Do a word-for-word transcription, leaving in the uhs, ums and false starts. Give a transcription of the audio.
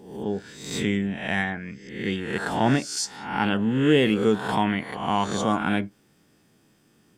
to um, the, the comics, and a really good comic arc as well, and a